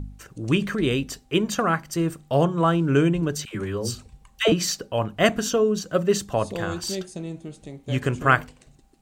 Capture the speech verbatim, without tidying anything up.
we create interactive online learning materials based on episodes of this podcast. So it makes an interesting texture. You can practice.